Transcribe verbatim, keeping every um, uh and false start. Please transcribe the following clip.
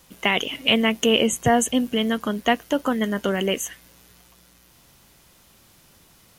solitaria, en la que estás en pleno contacto con la naturaleza.